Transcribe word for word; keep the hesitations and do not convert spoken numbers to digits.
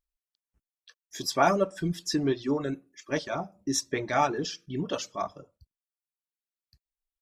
Für zweihundertfünfzehn Millionen Sprecher ist Bengalisch die Muttersprache.